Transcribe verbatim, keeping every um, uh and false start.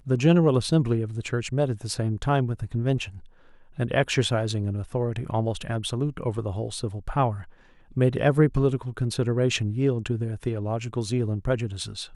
The General Assembly of the Church met at the same time with the Convention, and exercising an authority almost absolute over the whole civil power, made every political consideration yield to their theological zeal and prejudices.